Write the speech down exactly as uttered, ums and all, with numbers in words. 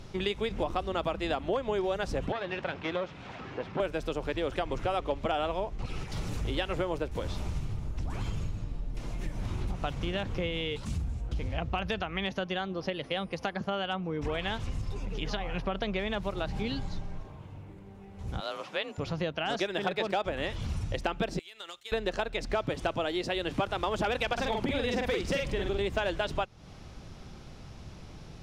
Liquid cuajando una partida muy muy buena. Se pueden ir tranquilos después de estos objetivos que han buscado, a comprar algo. Y ya nos vemos después. Partidas que, que en gran parte también está tirando C L G, aunque esta cazada era muy buena. Aquí Sion Spartan que viene a por las kills. Nada, los ven, pues hacia atrás. No quieren dejar que escapen, eh. Están persiguiendo, no quieren dejar que escape. Está por allí Sion Spartan. Vamos a ver qué pasa con Pico. Dice Face. Tiene que utilizar el dash para